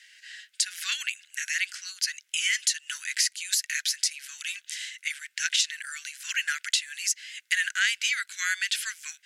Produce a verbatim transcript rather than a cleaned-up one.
to voting. Now, that includes an end to no-excuse absentee voting, a reduction in early voting opportunities, and an I D requirement for vote